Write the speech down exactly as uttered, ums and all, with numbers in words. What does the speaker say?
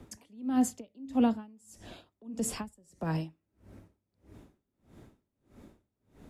des Klimas der Intoleranz und des Hasses bei.